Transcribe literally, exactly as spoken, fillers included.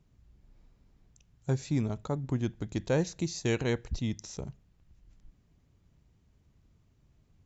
афина как будет по китайски серая птица